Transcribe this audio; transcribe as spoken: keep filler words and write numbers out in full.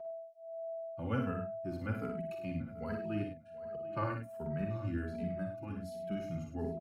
However, his method became widely applied for many years in mental institutions worldwide.